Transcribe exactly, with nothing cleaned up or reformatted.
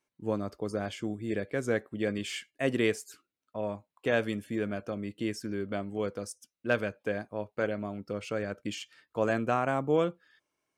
vonatkozású hírek ezek, ugyanis egyrészt a Kelvin filmet, ami készülőben volt, azt levette a Paramount a saját kis kalendárából,